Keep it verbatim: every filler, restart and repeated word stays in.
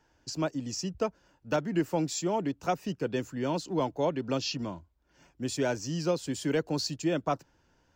illicite, d'abus de fonction, de trafic d'influence ou encore de blanchiment. M. Aziz se serait constitué un patrimoine